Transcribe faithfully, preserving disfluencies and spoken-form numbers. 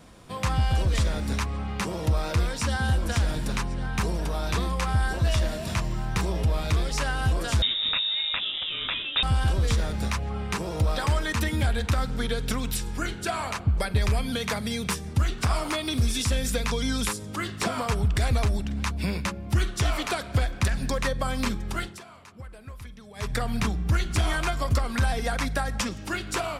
They talk with the truth, but they won't make a mute. How many musicians then go use? Kuma wood, Ghana wood. Hmm. If you talk back, them go they bang you. What I know if you do, I come do. Me I not go come lie, I be touch you.